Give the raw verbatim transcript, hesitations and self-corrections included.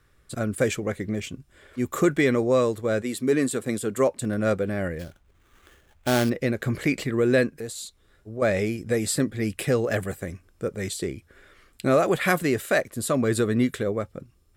and facial recognition. You could be in a world where these millions of things are dropped in an urban area, and in a completely relentless way, they simply kill everything that they see. Now, that would have the effect in some ways of a nuclear weapon.